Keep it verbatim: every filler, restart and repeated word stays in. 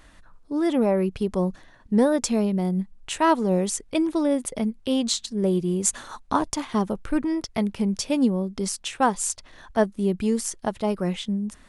Literary people, military men, travelers, invalids, and aged ladies ought to have a prudent and continual distrust of the abuse of digressions.